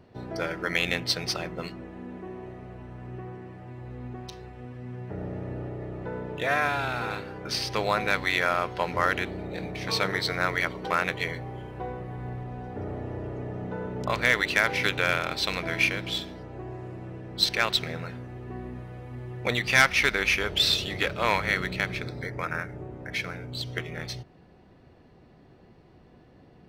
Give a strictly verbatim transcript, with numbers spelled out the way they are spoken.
the remainants inside them. Yeah! This is the one that we uh, bombarded, and for some reason now we have a planet here. Oh hey, we captured uh, some of their ships. Scouts mainly. When you capture their ships, you get... Oh hey, we captured the big one. Actually, it's pretty nice.